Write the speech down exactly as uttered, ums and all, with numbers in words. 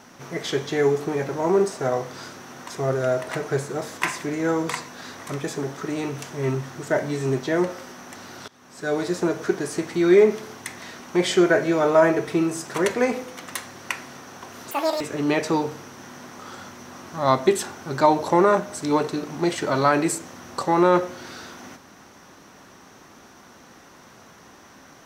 extra gel with me at the moment, so for the purpose of this videos I'm just going to put it in and without using the gel. So we're just going to put the C P U in. Make sure that you align the pins correctly. It's a metal uh, bit, a gold corner, so you want to make sure you align this corner.